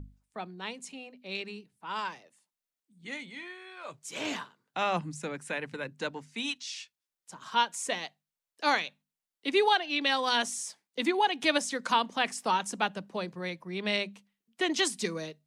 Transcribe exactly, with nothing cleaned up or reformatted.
from nineteen eighty-five. Yeah, yeah. Damn. Oh, I'm so excited for that double feature. It's a hot set. All right. If you want to email us, if you want to give us your complex thoughts about the Point Break remake, then just do it.